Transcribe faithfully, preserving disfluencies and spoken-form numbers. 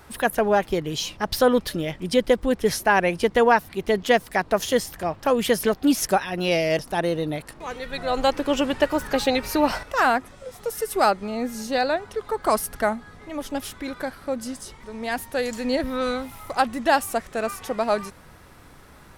Co była kiedyś. Absolutnie. Gdzie te płyty stare, gdzie te ławki, te drzewka, to wszystko. To już jest lotnisko, a nie stary rynek. Ładnie wygląda, tylko żeby ta kostka się nie psuła. Tak, jest dosyć ładnie. Jest zieleń, tylko kostka. Nie można w szpilkach chodzić. Do miasta jedynie w, w adidasach teraz trzeba chodzić.